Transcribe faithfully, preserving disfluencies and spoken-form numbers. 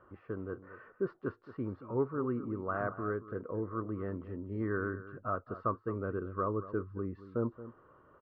that this just seems overly elaborate and overly engineered uh, to something that is relatively simple.